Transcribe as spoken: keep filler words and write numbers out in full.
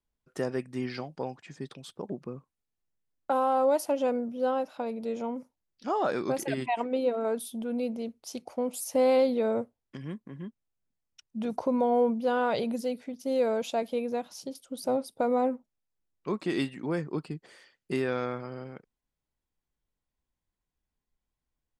T'es avec des gens pendant que tu fais ton sport ou pas? Ah ouais, ça j'aime bien être avec des gens. Ah, euh, Ouais, ok. ça Et tu... permet euh, de se donner des petits conseils euh, Mhm, mhm. de comment bien exécuter euh, chaque exercice, tout ça, c'est pas mal. Ok, et du- ouais, ok. Et, euh,